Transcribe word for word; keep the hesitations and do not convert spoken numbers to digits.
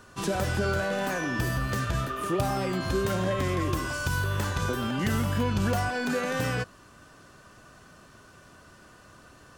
Tap to land, flying through a haze, but you could blind it.